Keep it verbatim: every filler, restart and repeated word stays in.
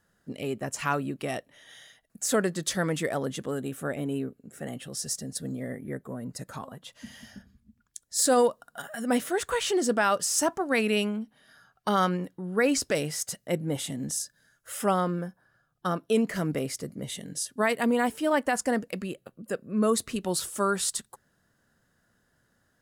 aid. That's how you get sort of determines your eligibility for any financial assistance when you're you're going to college. So uh, my first question is about separating um, race-based admissions from um, income-based admissions, right? I mean, I feel like that's going to be the, most people's first